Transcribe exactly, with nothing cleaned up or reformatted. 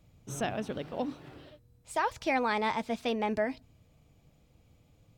So it was really cool. South Carolina F F A member